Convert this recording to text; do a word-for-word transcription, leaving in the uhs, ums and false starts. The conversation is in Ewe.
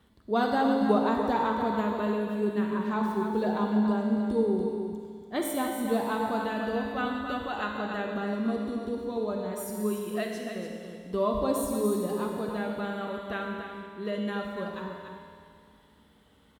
Woagagbugbɔ ata akɔdagbalẽviwo na Ahafo kple Amuganutowo. Esia ku ɖe akɔdadɔwɔƒea ŋutɔ ƒe akɔdagbalẽmetoto ƒe wɔna siwo yi edzi le dɔwɔƒe siwo le akɔdagbalẽawo tam le na ƒe